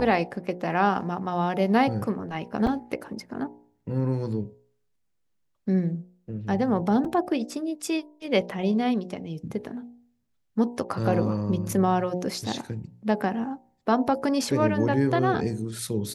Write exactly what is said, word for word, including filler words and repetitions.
ぐらいかけたら、まあ、回れなはい。くもないかなって感じかな。なるほど。うん。うんあ、でも万博いちにちで足りないみたいな言ってたな。もっとかかるわ。みっつあ回ろうとしあ、た確ら。かに。だから、万博に確か絞にるんボリュームだったら、エグそうっす